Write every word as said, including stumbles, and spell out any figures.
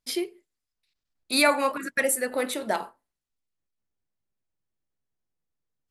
e alguma coisa parecida com Until Dawn.